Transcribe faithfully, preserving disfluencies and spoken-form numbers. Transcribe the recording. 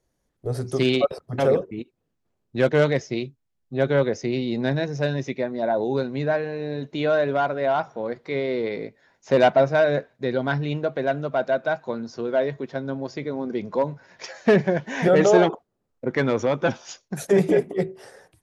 No sé, ¿tú, tú Sí, has creo que escuchado? sí. Yo creo que sí. Yo creo que sí. Y no es necesario ni siquiera mirar a Google. Mira al tío del bar de abajo. Es que se la pasa de de lo más lindo pelando patatas con su radio escuchando música en un rincón. Yo Él se lo no. mejor que nosotros. Sí.